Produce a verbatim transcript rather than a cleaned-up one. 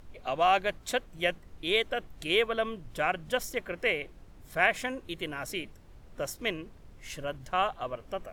अवागच्छत् यत् एतत् केवलं जार्जस्य कृते फ्याशन् इति नासीत्, तस्मिन् श्रद्धा अवर्तत।